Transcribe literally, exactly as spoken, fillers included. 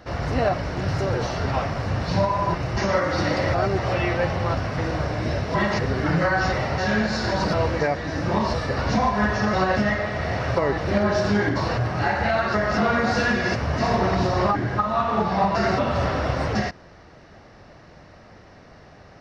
Yeah, let's do it. I'm pretty ready for yeah. Sorry.